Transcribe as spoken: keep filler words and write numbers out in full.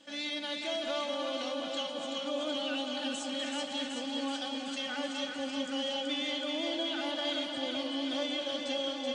الذين كفروا لو تغفلون عن أسلحتكم وأمتعتكم فيميلون عليكم ميلة